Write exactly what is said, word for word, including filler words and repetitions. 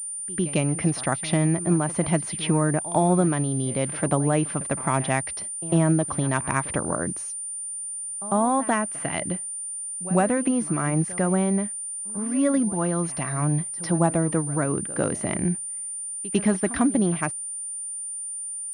begin construction unless it had secured all the money needed for the life of the project and the cleanup afterwards. All that said, whether these mines go in really boils down to whether the road goes in, because the company has